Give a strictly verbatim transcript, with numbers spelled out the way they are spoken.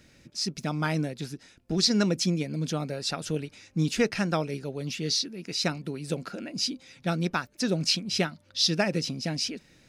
是比较 minor， 就是不是那么经典那么重要的小说里，你却看到了一个文学史的一个向度，一种可能性，然后你把这种倾向时代的倾向写